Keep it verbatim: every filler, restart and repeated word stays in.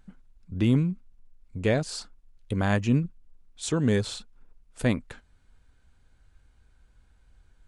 dim, guess, imagine, surmise, think.